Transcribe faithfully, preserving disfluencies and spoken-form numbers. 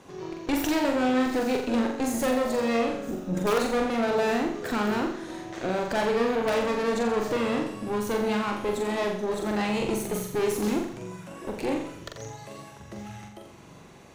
इसलिए लगाना है क्योंकि यहाँ इस जगह जो है भोज बनने वाला है, खाना कारीगर हलवाई वगैरह जो होते हैं वो सब यहाँ पे जो है भोज बनाएंगे इस स्पेस में। ओके,